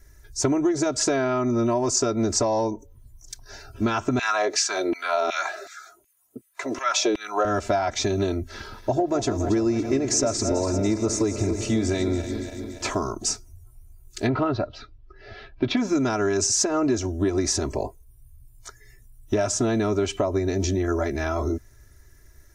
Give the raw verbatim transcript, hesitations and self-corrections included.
Someone brings up sound, and then all of a sudden it's all mathematics and uh, compression and rarefaction and a whole bunch of really inaccessible and needlessly confusing terms and concepts. The truth of the matter is, sound is really simple. Yes, and I know there's probably an engineer right now who